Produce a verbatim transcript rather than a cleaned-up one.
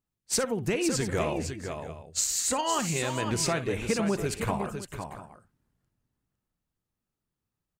several days, several ago, days ago, saw him saw and decided him to hit him with his car. With his car.